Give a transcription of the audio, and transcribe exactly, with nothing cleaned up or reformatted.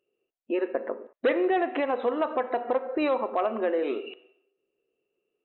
இருக்கட்டும். பெண்களுக்கு என சொல்லப்பட்ட பிரத்யோக பலன்களில்